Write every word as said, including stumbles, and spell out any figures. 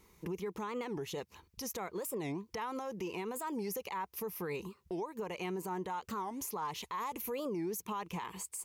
With your Prime membership. To start listening, download the Amazon Music app for free or go to amazon.com slash ad-free news podcasts.